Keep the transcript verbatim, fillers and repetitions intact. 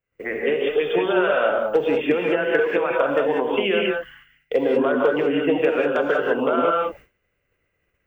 Eh, es, es una posición ya creo que bastante conocida. En el marco ellos dicen que renta personal,